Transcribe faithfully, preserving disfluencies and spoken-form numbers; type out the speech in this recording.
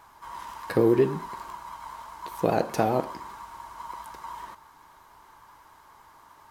coated, flat top.